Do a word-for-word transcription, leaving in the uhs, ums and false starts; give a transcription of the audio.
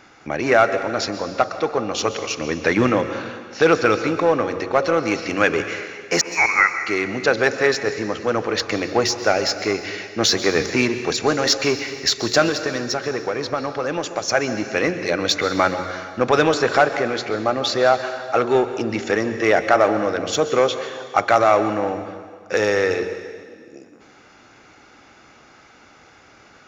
María, te pongas en contacto con nosotros, noventa y uno, cero cero cinco, noventa y cuatro, diecinueve. Es que muchas veces decimos, bueno, pues es que me cuesta, es que no sé qué decir. Pues bueno, es que escuchando este mensaje de Cuaresma no podemos pasar indiferente a nuestro hermano. No podemos dejar que nuestro hermano sea algo indiferente a cada uno de nosotros, a cada uno... Eh,